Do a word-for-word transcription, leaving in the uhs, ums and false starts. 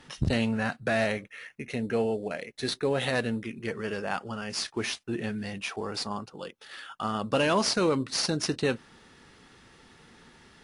thing, that bag, it can go away. Just go ahead and get rid of that when I squish the image horizontally. Uh, but I also am sensitive